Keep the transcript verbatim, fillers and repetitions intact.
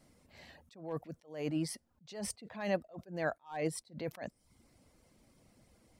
to work with the ladies, just to kind of open their eyes to different